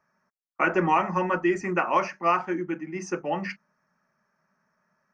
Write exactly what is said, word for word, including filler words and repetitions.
Heute Morgen haben wir das in der Aussprache über die Lissabon